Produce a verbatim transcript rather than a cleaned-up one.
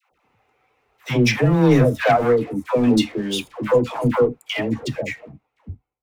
They generally have fabric and foam materials for both comfort and protection.